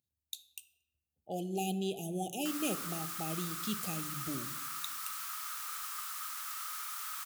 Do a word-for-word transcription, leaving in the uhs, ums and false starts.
Ọ̀la ni àwọn I N E C máa parí kíka ìbò.